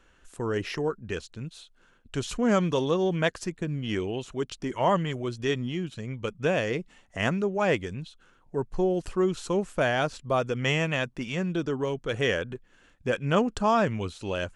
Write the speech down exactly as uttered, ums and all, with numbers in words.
for a short distance to swim the little Mexican mules which the army was then using, but they and the wagons were pulled through so fast by the men at the end of the rope ahead that no time was left